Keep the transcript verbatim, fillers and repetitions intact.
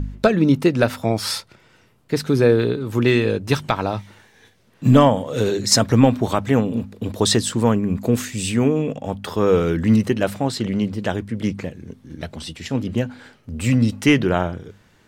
pas l'unité de la France. Qu'est-ce que vous avez, voulez dire par là ? Non, euh, simplement pour rappeler, on, on procède souvent à une confusion entre l'unité de la France et l'unité de la République. La, la Constitution dit bien d'unité de la